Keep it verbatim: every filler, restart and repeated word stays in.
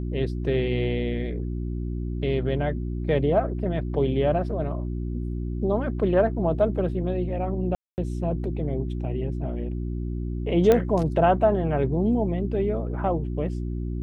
Este, eh, ven a- quería que me spoilearas, bueno, no me spoilearas como tal, pero sí me dijeras un dato exacto que me gustaría saber. Ellos Sí. contratan en algún momento, ellos, House, pues,